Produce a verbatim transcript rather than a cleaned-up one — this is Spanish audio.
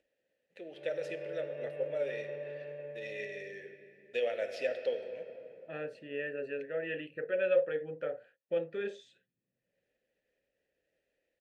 Hay que buscarle siempre la, la forma de, de, de balancear todo, ¿no? Así es, así es, Gabriel. Y qué pena esa pregunta. ¿Cuánto es